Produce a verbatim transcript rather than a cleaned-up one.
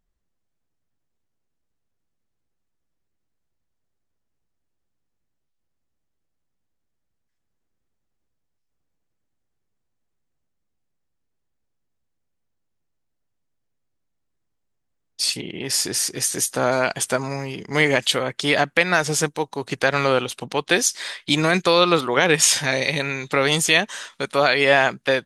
Sí, es, es- este está, está muy, muy gacho. Aquí apenas hace poco quitaron lo de los popotes y no en todos los lugares. En provincia todavía te,